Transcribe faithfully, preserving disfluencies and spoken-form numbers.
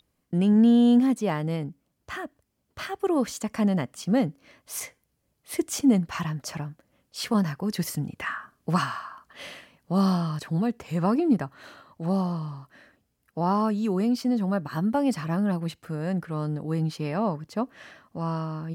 닝닝하지 않은 팝, 팝으로 시작하는 아침은 스, 스치는 바람처럼 시원하고 좋습니다. 와, 와, 정말 대박입니다. 와, 와, 이 오행시는 정말 만방의 자랑을 하고 싶은 그런 오행시예요. 그렇죠? 와,